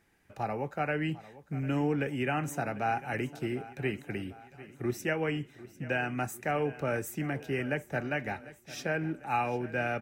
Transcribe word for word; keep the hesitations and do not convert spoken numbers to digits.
لپاره وکاروي نو له ایران سره به اړیکې پرې کړي. روسیه وایي د مسکو په سیمه کې لږ تر لږه شل او د